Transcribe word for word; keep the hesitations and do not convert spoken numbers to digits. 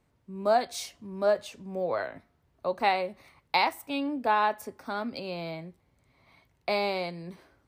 much, much more. Okay? Asking God to come in and